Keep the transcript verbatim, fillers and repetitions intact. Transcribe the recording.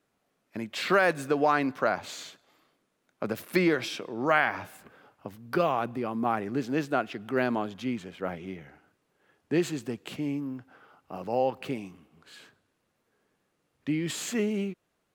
And he treads the winepress of the fierce wrath of God the Almighty. Listen, this is not your grandma's Jesus right here. This is the King of all kings. Do you see